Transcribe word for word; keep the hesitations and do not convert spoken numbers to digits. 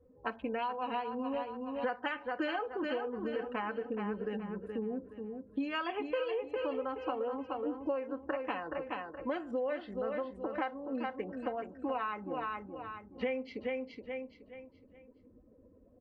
Afinal, a rainha já está há tantos anos no mercado aqui no Rio Grande do Sul que ela é referência quando nós falamos em coisas para casa. Mas hoje nós vamos tocar num item que são as toalhas. Gente, gente, gente, gente, gente.